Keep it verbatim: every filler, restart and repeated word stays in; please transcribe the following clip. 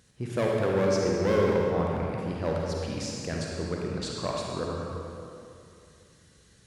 He felt there was a woe upon him if he held his peace against the wickedness across the river.